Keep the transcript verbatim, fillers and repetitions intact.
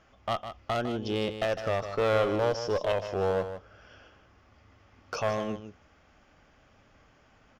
origin at her loss of